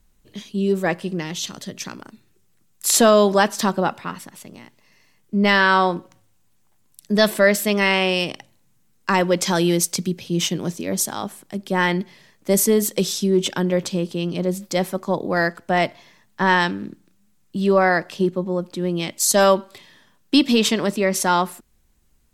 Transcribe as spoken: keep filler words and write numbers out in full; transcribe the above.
you've recognized childhood trauma. So let's talk about processing it. Now, the first thing I I would tell you is to be patient with yourself. Again, this is a huge undertaking. It is difficult work, but um, you are capable of doing it. So be patient with yourself.